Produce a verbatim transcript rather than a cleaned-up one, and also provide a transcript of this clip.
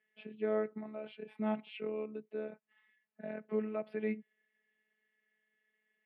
gör man lär sig snatch och lite eh, pull-ups i ring.